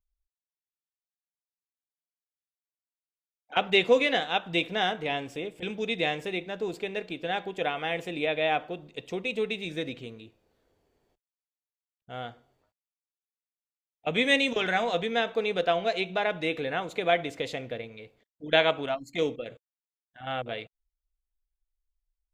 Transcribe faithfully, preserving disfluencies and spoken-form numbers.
आप देखोगे ना, आप देखना ध्यान से, फिल्म पूरी ध्यान से देखना, तो उसके अंदर कितना कुछ रामायण से लिया गया है, आपको छोटी छोटी चीजें दिखेंगी। हाँ। अभी मैं नहीं बोल रहा हूँ, अभी मैं आपको नहीं बताऊंगा, एक बार आप देख लेना, उसके बाद डिस्कशन करेंगे पूरा का पूरा उसके ऊपर। हाँ भाई।